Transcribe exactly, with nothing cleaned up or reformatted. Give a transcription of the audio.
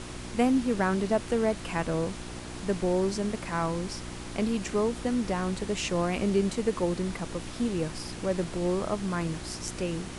Then he rounded up the red cattle, the bulls and the cows, and he drove them down to the shore and into the golden cup of Helios, where the bull of Minos stayed.